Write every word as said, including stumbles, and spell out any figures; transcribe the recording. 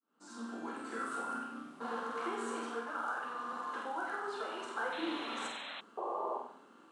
Simple way to care for him. This is Bernard, the boy who was raised by bees.